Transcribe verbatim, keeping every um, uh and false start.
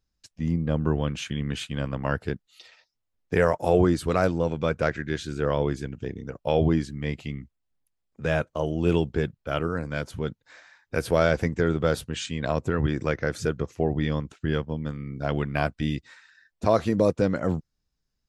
the number one shooting machine on the market. They are always, what I love about Doctor Dish is they're always innovating. They're always making that a little bit better. And that's what, that's why I think they're the best machine out there. We, like I've said before, we own three of them, and I would not be talking about them